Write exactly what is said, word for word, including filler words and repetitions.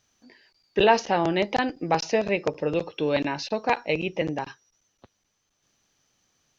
Plaza honetan baserriko produktuen azoka egiten da.